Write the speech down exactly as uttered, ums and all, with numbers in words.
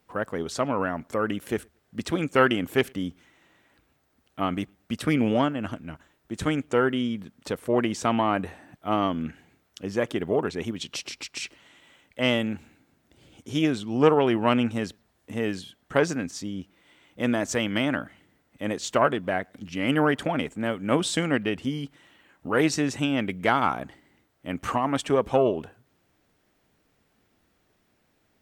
correctly, it was somewhere around thirty, fifty, between thirty and fifty, um, be, between one and no, between thirty to forty some odd um, executive orders that he was just, and he is literally running his his presidency in that same manner. And it started back January twentieth. No, no sooner did he raise his hand to God and promise to uphold